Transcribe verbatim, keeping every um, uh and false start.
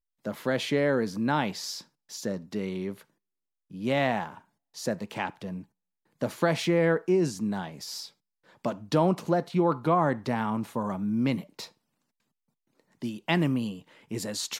"The fresh air is nice," said Dave. "Yeah," said the captain, "the fresh air is nice. But don't let your guard down for a minute. The enemy is as